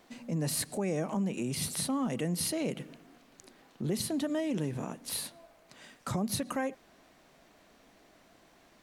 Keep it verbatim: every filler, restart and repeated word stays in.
in the square on the east side and said, "Listen to me, Levites. Consecrate